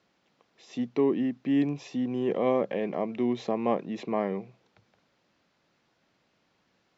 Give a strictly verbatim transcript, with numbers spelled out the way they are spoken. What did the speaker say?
Sitoh Yih Pin Xi Ni Er and Abdul Samad Ismail